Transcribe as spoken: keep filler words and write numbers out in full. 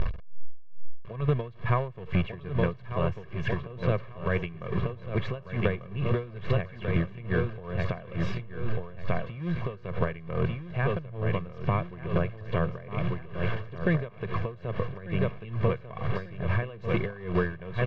One of the most powerful features of Notes Plus is their close-up writing mode, which lets you write neat rows of text with your finger or a stylus. To use close-up writing mode, tap and hold on the spot where you'd like to start writing. This brings up the close-up writing input box and highlights the area where your notes are